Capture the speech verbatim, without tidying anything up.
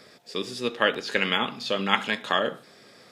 So this is the part that's going to mount, so I'm not going to carve.